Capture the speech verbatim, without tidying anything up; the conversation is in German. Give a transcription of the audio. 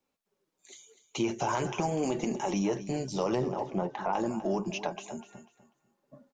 Die Verhandlungen mit den Alliierten sollen auf neutralem Boden stattfinden.